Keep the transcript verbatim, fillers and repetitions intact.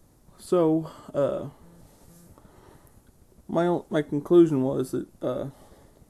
So, uh, my my conclusion was that uh,